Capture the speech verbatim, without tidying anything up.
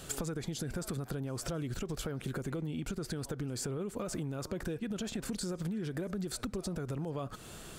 w fazę technicznych testów na terenie Australii, które potrwają kilka tygodni i przetestują stabilność serwerów oraz inne aspekty. Jednocześnie twórcy zapewnili, że gra będzie w stu procentach darmowa.